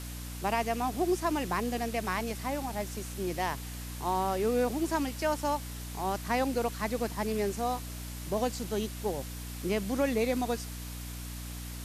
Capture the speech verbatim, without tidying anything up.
말하자면 홍삼을 만드는 데 많이 사용을 할 수 있습니다. 어, 요 홍삼을 쪄서 어, 다용도로 가지고 다니면서 먹을 수도 있고, 이제 물을 내려 먹을 수